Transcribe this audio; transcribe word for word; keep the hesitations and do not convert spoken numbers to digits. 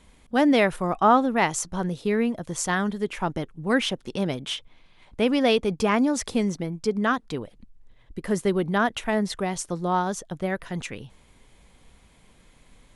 When therefore all the rest upon the hearing of the sound of the trumpet worshipped the image, they relate that Daniel's kinsmen did not do it, because they would not transgress the laws of their country.